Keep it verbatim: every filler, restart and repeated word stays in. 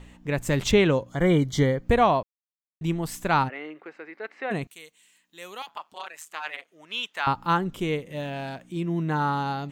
grazie al cielo, regge, però dimostrare in questa situazione che l'Europa può restare unita anche eh, in una